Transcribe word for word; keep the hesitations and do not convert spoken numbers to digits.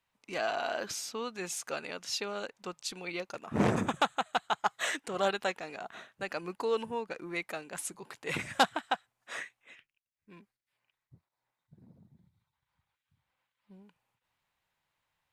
いやー、そうですかね。私はどっちも嫌かな。取られた感が、なんか向こうの方が上感がすごくて。うん。うん。